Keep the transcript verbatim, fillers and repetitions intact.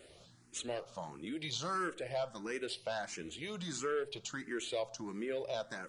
smartphone. You deserve to have the latest fashions. You deserve to treat yourself to a meal at that